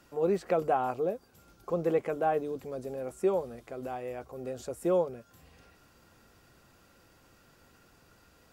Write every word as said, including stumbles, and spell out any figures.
o riscaldarle con delle caldaie di ultima generazione, caldaie a condensazione.